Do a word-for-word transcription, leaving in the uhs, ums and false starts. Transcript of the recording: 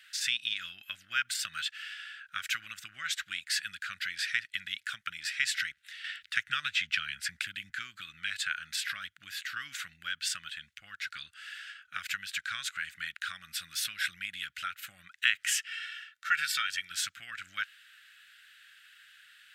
C E O of Web Summit, after one of the worst weeks in the country's in the company's history. Technology giants including Google, Meta and Stripe withdrew from Web Summit in Portugal after Mister Cosgrave made comments on the social media platform X, criticising the support of Web